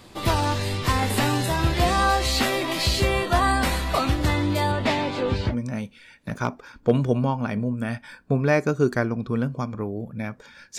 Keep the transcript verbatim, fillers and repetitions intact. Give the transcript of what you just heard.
ยังไงนะครับผมผมมองหลายมุมนะมุมแรกก็คือการลงทุนเรื่องความรู้นะครับ